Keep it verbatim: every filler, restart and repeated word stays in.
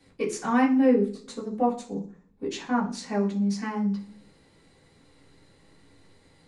Its eye moved to the bottle which Hans held in his hand.